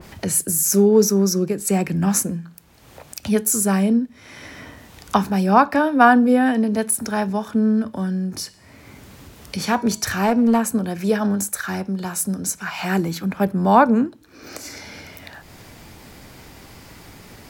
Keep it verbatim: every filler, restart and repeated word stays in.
es so, so, so sehr genossen, hier zu sein. Auf Mallorca waren wir in den letzten drei Wochen und ich habe mich treiben lassen oder wir haben uns treiben lassen und es war herrlich. Und heute Morgen